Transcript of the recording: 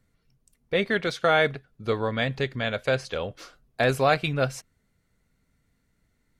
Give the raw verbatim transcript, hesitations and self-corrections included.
Baker described "The Romantic Manifesto" as lacking the